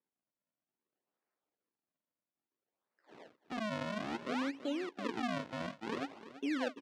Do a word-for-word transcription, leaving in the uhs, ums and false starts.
Anything? You have